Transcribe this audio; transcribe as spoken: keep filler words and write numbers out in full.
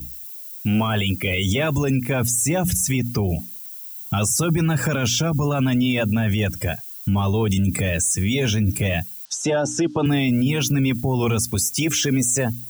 Маленькая яблонька вся в цвету. Особенно хороша была на ней одна ветка, молоденькая, свеженькая, вся осыпанная нежными полураспустившимися,